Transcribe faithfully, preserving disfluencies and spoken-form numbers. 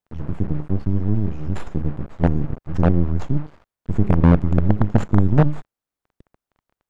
Je vous fais comme renseignement et j'ai juste fait des petites améliorations qui fait qu'elle va apparaître beaucoup plus cohérente.